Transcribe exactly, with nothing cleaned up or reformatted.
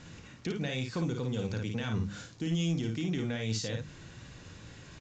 trước nay không được công nhận tại Việt Nam. Tuy nhiên, dự kiến điều này sẽ